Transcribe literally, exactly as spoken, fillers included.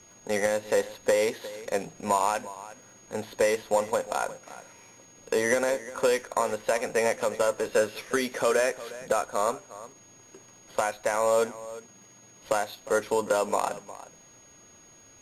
You're going to say space and mod and space one point five. You're going to click on the second thing that comes up. It says free codex dot com slash download slash virtual dub mod.